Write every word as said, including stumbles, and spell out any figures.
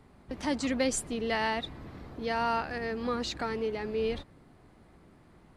Təcrübə istəyirlər, ya maaş qane eləmir.